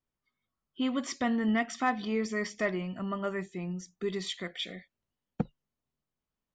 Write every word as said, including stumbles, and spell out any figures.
He would spend the next five years there studying, among other things, Buddhist scripture.